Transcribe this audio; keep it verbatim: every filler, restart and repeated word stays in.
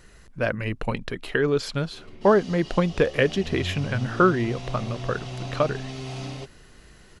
That may point to carelessness, or it may point to agitation and hurry upon the part of the cutter.